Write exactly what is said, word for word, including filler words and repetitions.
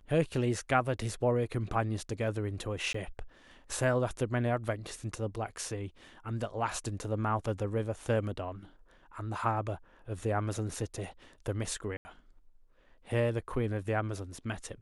Hercules gathered his warrior companions together into a ship, sailed after many adventures into the Black Sea, and at last into the mouth of the river Thermodon, and the harbour of the Amazon city, Themyscira. Here the queen of the Amazons met him.